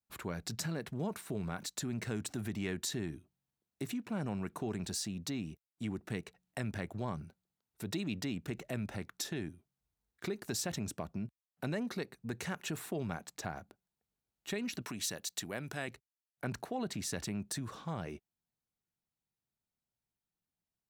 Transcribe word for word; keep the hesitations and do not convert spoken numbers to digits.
software to tell it what format to encode the video to. If you plan on recording to C D, you would pick M P E G one. For D V D, pick M P E G two. Click the Settings button and then click the Capture Format tab. Change the preset to M P E G and Quality setting to High.